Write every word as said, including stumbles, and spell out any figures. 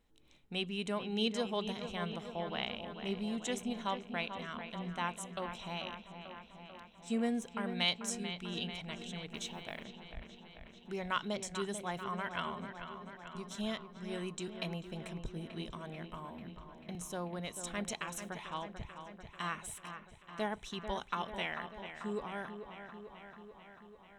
Maybe you don't need to hold that hand the whole way. Maybe you just need help right now, and that's okay. Humans are meant to be in connection with each other. We are not meant to do this life on our own. You can't really do anything completely on your own. And so when it's time to ask for help, ask. There are people out there who are